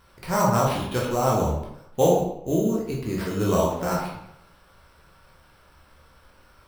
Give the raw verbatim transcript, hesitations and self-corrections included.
A cow house is just what I want, or, or it is a little old-fashioned.